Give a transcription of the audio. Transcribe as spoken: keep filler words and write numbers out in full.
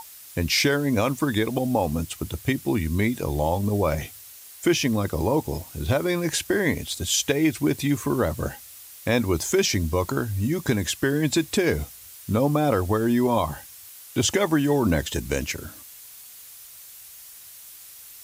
and sharing unforgettable moments with the people you meet along the way. Fishing like a local is having an experience that stays with you forever. And with Fishing Booker, you can experience it too, no matter where you are. Discover your next adventure.